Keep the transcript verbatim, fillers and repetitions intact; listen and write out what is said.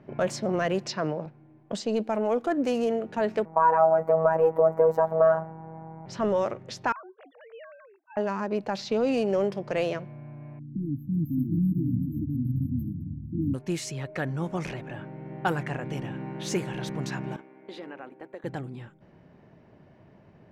o el seu marit s'ha mort. O sigui, per molt que et diguin que el teu pare o el teu marit o el teu germà s'ha mort, està a l'habitació i no ens ho creiem. Notícia que no vols rebre. A la carretera, siga responsable. Generalitat de Catalunya.